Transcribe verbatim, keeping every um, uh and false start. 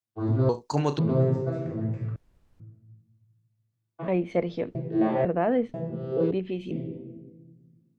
¿Cómo tú? Ay, Sergio, la verdad es muy difícil.